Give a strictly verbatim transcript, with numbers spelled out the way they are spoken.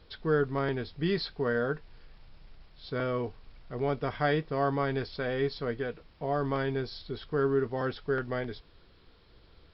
squared minus b squared. So I want the height r minus a, so I get r minus the square root of r squared minus